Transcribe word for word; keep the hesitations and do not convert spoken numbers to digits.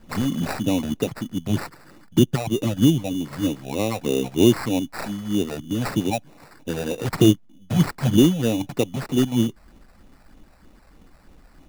Vous, ici dans le quartier Ibis, détendez un lieu où l'on vient voir, euh, ressentir, euh, bien souvent, euh, être bousculé, en tout cas bousculé.